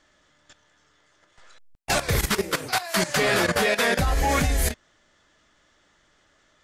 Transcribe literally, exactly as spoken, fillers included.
Viene la policía.